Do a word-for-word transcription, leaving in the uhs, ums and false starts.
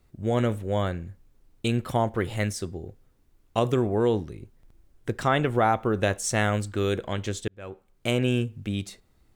one of one, incomprehensible, otherworldly. The kind of rapper that sounds good on just about any beat